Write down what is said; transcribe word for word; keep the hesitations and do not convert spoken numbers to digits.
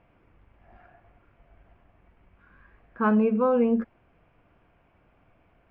Քանի որ ինքը